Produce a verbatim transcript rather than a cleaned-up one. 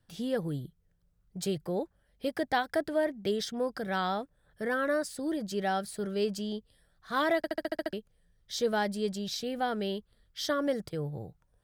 धीअ हुई, जेको हिकु ताक़तवर देशमुख राव राणा सूर्यजीराव सुर्वे जी हार खां पोइ शिवाजीअ जी शेवा में शामिल थियो हो।